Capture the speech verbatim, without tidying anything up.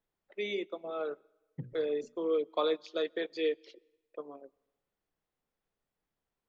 কি তোমার school college লাইফের যে তোমার